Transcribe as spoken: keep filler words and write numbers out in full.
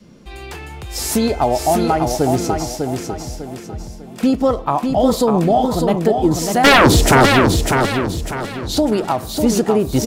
See our See online, our services. online services. People are People also are more also connected more in cells. So we are physically